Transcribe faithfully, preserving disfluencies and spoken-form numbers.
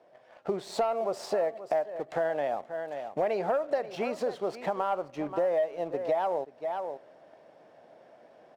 whose son was sick at Capernaum. When he heard that Jesus was come out of Judea into Galilee,